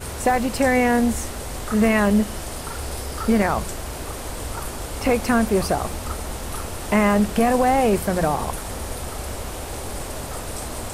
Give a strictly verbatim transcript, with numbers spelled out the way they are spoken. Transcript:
Sagittarians, then, you know, take time for yourself and get away from it all.